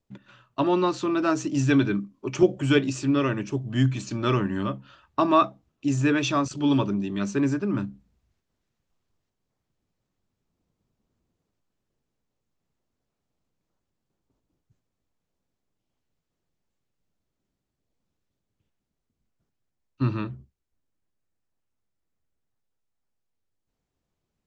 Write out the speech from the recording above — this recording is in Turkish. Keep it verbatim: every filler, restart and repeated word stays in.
Ama ondan sonra nedense izlemedim. O çok güzel isimler oynuyor. Çok büyük isimler oynuyor. Ama izleme şansı bulamadım diyeyim ya. Sen izledin mi? Hı hı.